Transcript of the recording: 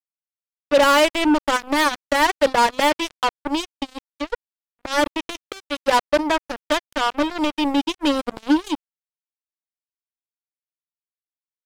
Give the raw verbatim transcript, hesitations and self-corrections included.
किराए के मकाना आता दलाला की अपनी फीस मार्केटिंग ते विज्ञापन का खर्चा शामिल होने की मिगी उम्मीद नहीं।